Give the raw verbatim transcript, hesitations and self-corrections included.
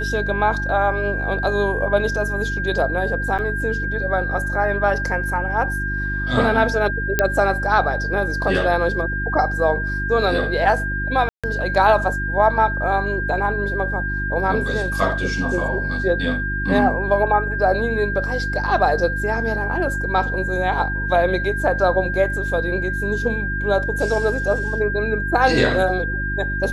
gemacht, ähm, und also aber nicht das, was ich studiert habe. Ne? Ich habe Zahnmedizin studiert, aber in Australien war ich kein Zahnarzt. Ah. Und dann habe ich dann natürlich als Zahnarzt gearbeitet. Ne? Also ich konnte ja. da ja noch nicht mal Spucke absaugen. So, und dann ja. die ersten, immer wenn ich mich egal auf was beworben habe, ähm, dann haben die mich immer gefragt, warum haben Sie denn praktischen Erfahrungen studiert? Ja. Mhm. ja, und warum haben Sie da nie in den Bereich gearbeitet? Sie haben ja dann alles gemacht und so, ja, weil mir geht es halt darum, Geld zu verdienen, geht es nicht um hundert Prozent darum, dass ich das unbedingt in einem Zahn, ja. ähm, das